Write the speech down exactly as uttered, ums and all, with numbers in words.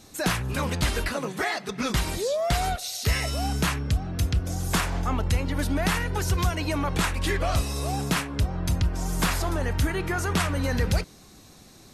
Known to give the color red the blues. Woo, shit. I'm a dangerous man with some money in my pocket. Keep up. So many pretty girls around me and they wait.